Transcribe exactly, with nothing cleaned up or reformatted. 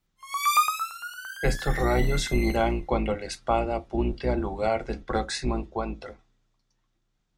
Estos rayos se unirán cuando la espada apunte al lugar del próximo encuentro.